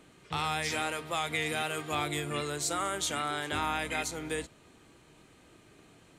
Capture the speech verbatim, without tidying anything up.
I got a pocket, got a pocket full of sunshine. I got some bitch.